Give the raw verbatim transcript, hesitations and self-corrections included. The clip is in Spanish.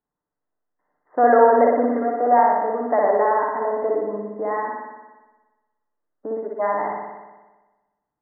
Solo le, simplemente le vas a preguntar a la, a la inteligencia y ya